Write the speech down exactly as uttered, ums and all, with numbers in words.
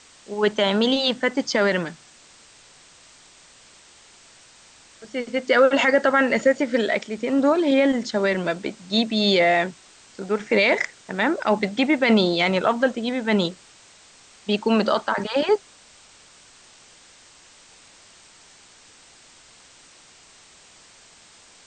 وتعملي فتة شاورما. بصي يا ستي، اول حاجه طبعا الاساسي في الاكلتين دول هي الشاورما. بتجيبي آه، صدور فراخ، تمام، او بتجيبي بانيه، يعني الافضل تجيبي بانيه بيكون متقطع جاهز.